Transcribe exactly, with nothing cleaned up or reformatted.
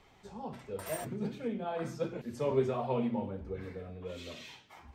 It's hot though. It's actually nice. It's always a holy moment when you're on the